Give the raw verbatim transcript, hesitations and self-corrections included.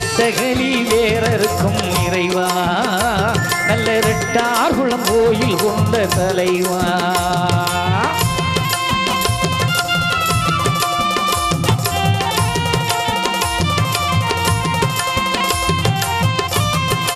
சகலி வேறருக்கும் இறைவா நல்ல ரெட்டார்குளம் கோயில் கொண்ட தலைவா